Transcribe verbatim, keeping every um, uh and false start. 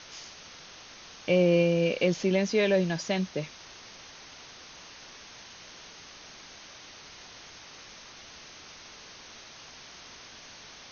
Eh, El silencio de los inocentes.